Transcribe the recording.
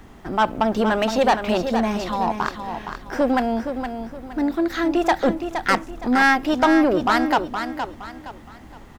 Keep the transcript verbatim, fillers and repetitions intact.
บางทีมันไม่ใช่แบบเทรนที่แม่ชอบอะคือมันมันมันค่อนข้างที่จะอึดอัดมากที่ต้องอยู่บ้านกับบ้านกับ